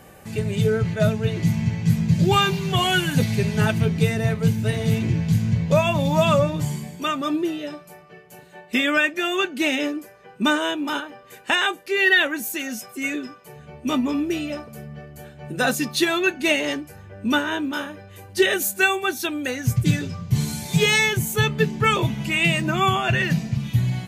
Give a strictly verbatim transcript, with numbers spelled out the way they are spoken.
Can hear a bell ring. One more look and I forget everything. Oh, oh, Mamma Mia, here I go again. My, my, how can I resist you? Mamma Mia, does it show again? My, my, just how much I missed you. Yes, I've been broken hearted.